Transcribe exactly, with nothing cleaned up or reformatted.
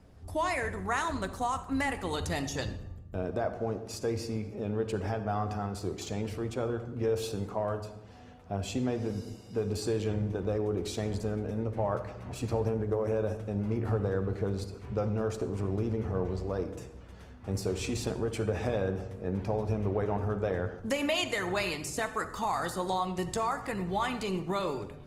Required round-the-clock medical attention. Uh, at that point, Stacy and Richard had Valentine's to exchange for each other, gifts and cards. Uh, she made the, the decision that they would exchange them in the park. She told him to go ahead and meet her there because the nurse that was relieving her was late. And so she sent Richard ahead and told him to wait on her there. They made their way in separate cars along the dark and winding road.